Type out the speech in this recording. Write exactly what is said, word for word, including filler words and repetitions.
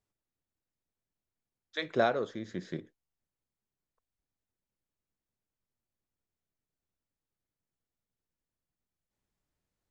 Sí, claro, sí, sí, sí.